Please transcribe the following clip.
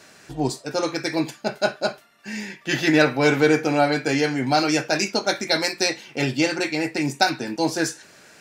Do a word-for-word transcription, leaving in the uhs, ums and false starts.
Boost. Esto es lo que te contaba. Qué genial poder ver esto nuevamente ahí en mis manos. Ya está listo prácticamente el jailbreak en este instante. Entonces,